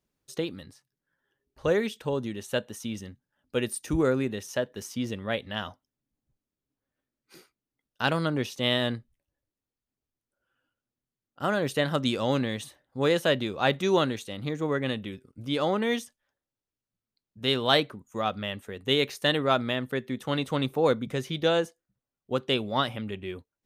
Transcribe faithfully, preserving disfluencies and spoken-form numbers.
statements. Players told you to set the season, but it's too early to set the season right now. I don't understand. I don't understand how the owners... Well, yes, I do. I do understand. Here's what we're going to do. The owners, they like Rob Manfred. They extended Rob Manfred through twenty twenty-four because he does what they want him to do.